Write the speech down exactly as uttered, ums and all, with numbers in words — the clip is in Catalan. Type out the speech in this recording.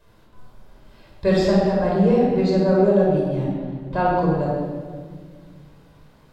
Per Santa Maria, vés a veure la vinya, tal com la